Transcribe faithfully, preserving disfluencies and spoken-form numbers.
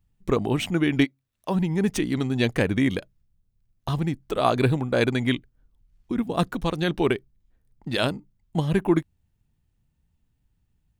Promotion വേണ്ടി അവൻ ഇങ്ങനെ ചെയ്യുമെന്ന് ഞാൻ കരുതിയില്ല. അവന് ഇത്ര ആഗ്രഹമുണ്ടായിരുന്നെങ്കിൽ ഒരു വാക്ക് പറഞ്ഞാൽ പോരെ, ഞാൻ മാറിക്കൊടു